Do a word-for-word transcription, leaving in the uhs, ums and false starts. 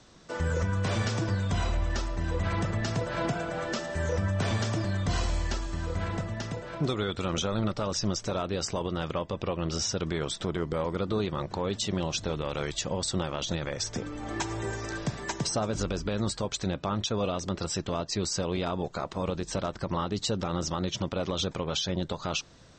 Dobro jutro vam želim, na talasima ste radija Slobodna Evropa, program za Srbiju, u studiju u Beogradu, Ivan Kojić i Miloš Teodorović. Ovo su najvažnije vesti. Savet za bezbednost opštine Pančevo razmatra situaciju u selu Jabuka. Porodica Ratka Mladića danas zvanično predlaže proglašenje tog haškog